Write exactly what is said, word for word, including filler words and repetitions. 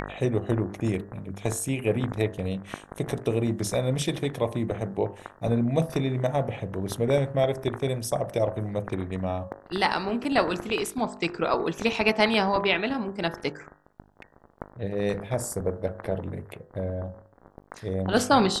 حلو حلو كثير، يعني بتحسيه غريب هيك يعني، فكرته غريب، بس أنا مش الفكرة فيه بحبه، أنا الممثل اللي معاه بحبه، بس ما دامك ما عرفت الفيلم صعب تعرف الممثل اللي معاه. لا ممكن لو قلت لي اسمه افتكره، او قلت لي حاجة تانية هو بيعملها ممكن افتكره. إيه هسه بتذكر لك. آه إيه خلاص مش لو مش